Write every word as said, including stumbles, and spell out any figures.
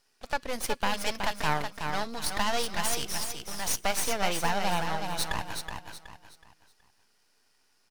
Porta principalment cacau, nou moscada i massís, una espècie derivada de la nou moscada.